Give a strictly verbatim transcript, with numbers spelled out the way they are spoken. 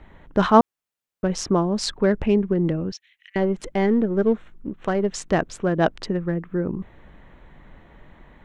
The hall was by small, square-paned windows, and at its end a little flight of steps led up to the red room.